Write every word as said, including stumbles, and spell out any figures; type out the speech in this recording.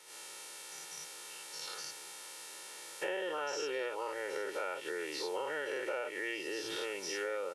And lastly, at one hundred degrees, one hundred degrees is doing zero.